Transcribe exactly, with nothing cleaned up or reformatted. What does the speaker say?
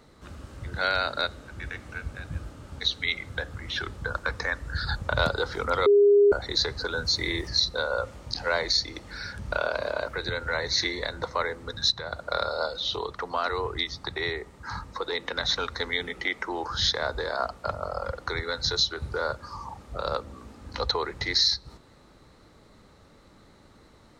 Uh, directed and it's me that we should uh, attend uh, the funeral of His Excellency uh, Raisi, uh, President Raisi and the Foreign Minister. Uh, so tomorrow is the day for the international community to share their uh, grievances with the um, authorities.